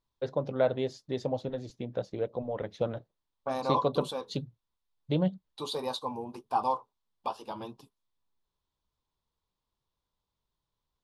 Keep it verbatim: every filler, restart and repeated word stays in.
Puedes controlar diez diez emociones distintas y ver cómo reaccionan. Sí, Pero tú, contro- ser- sí, dime. tú serías como un dictador, básicamente.